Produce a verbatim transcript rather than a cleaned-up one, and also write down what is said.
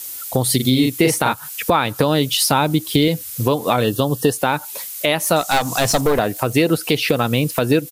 conseguir testar. Tipo, ah, então a gente sabe que, vamos, aliás, vamos testar essa, essa abordagem, fazer os questionamentos, fazer